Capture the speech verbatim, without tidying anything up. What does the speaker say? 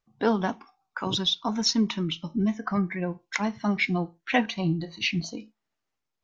Build-up causes other symptoms of mitochondrial trifunctional protein deficiency.